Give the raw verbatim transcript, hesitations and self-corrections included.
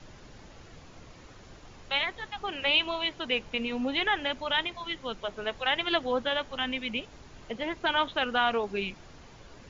मैं तो देखो नई मूवीज तो देखती नहीं हूँ, मुझे ना न, पुरानी मूवीज बहुत पसंद है। पुरानी मतलब बहुत ज्यादा पुरानी भी नहीं, जैसे सन ऑफ सरदार हो गई।